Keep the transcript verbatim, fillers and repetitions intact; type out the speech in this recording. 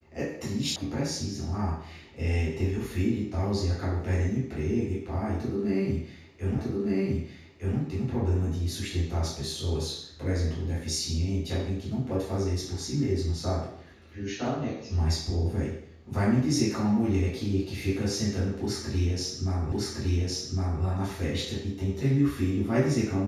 É triste que precisam. Ah, eh, teve o filho e tal, e acabou perdendo o emprego e pá, e tudo bem. Eu não, tudo bem. Eu não tenho problema de sustentar as pessoas. Por exemplo, um deficiente, alguém que não pode fazer isso por si mesmo, sabe? Justamente. Mas, pô, velho, vai me dizer que é uma mulher que, que fica sentando pros crias, na, pros crias na, lá na festa e tem três mil filhos, vai dizer que é uma